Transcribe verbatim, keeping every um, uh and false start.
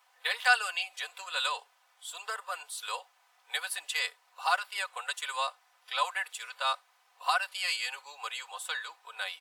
డెల్టాలోని జంతువులలో సుందర్బన్స్లో నివసించే భారతీయ కొండచిలువ, క్లౌడెడ్ చిరుత, భారతీయ ఏనుగు మరియు మొసళ్ళు ఉన్నాయి.